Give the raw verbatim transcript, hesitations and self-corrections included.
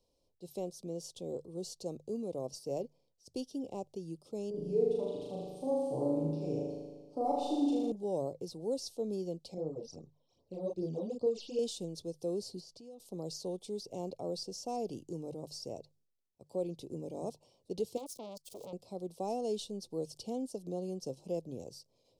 Defense Minister Rustem Umerov said, speaking at the Ukraine Year twenty twenty-four Forum in Kyiv, "Corruption during war is worse for me than terrorism. There will be no negotiations with those who steal from our soldiers and our society," Umerov said. According to Umerov, the defense minister uncovered violations worth tens of millions of hryvnias,